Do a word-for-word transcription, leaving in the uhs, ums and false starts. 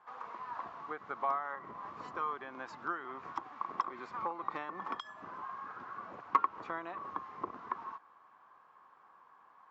with the bar stowed in this groove. We just pull the pin, turn it,